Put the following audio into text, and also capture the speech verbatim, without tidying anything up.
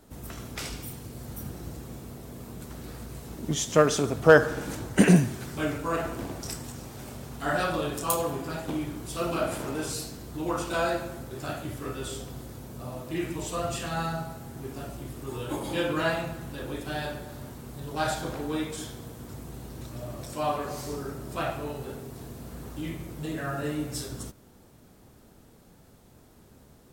You start us with a prayer. Let me pray. Our Heavenly Father, we thank you so much for this Lord's Day. We thank you for this uh, beautiful sunshine. We thank you for the good rain that we've had in the last couple of weeks. Uh, Father, we're thankful that you meet our needs. And